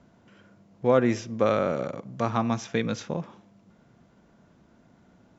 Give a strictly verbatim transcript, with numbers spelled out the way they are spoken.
What is bah- Bahamas famous for?